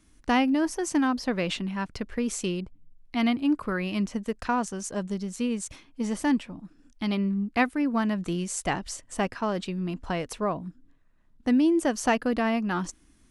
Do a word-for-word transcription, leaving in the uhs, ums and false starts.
Diagnosis and observation have to precede, and an inquiry into the causes of the disease is essential, and in every one of these steps, psychology may play its role. The means of psychodiagnosis